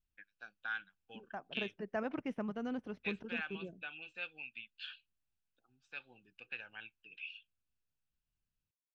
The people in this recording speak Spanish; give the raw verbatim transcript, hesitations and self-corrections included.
Tantana, ¿por Ta- qué? Respétame porque estamos dando nuestros puntos de Esperamos, opinión. dame un segundito, dame un segundito que ya me altere.